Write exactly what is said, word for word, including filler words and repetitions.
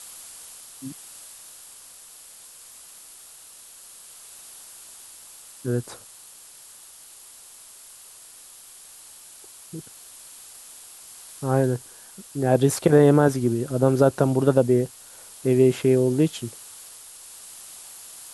Evet. Aynen. Ya riske değmez gibi. Adam zaten burada da bir evi şey olduğu için.